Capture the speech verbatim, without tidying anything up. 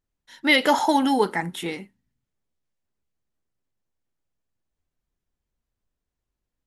没有一个后路的感觉。